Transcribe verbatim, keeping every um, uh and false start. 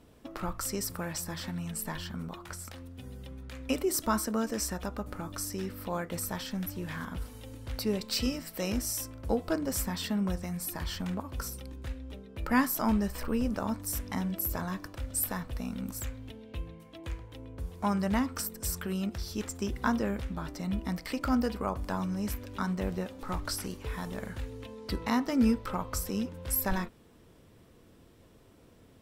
proxies for a session in Sessionbox. It is possible to set up a proxy for the sessions you have. To achieve this, open the session within Sessionbox. Press on the three dots and select Settings. On the next screen, hit the Other button and click on the drop-down list under the Proxy header. To add a new proxy, select